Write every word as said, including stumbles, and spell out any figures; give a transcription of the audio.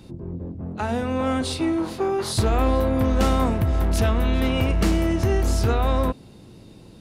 I want you for so long. Tell me, is it so?